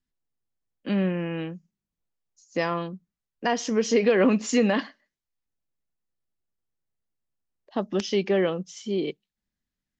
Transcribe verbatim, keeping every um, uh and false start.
嗯，行，那是不是一个容器呢？它不是一个容器。